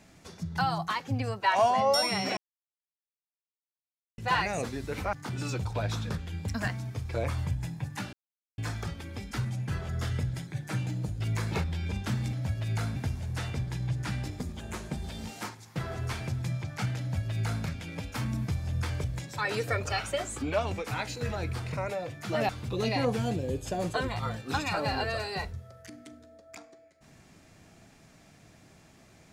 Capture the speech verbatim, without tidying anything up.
Oh, I can do a backflip. Oh, okay. Facts. I know, dude, they're facts. This is a question. Okay. Okay. Are you from Texas? No, but actually, like, kind of, like, okay. but like, okay. you're around there. It sounds like, okay. all right, let's okay, try okay, one more okay, time. Okay.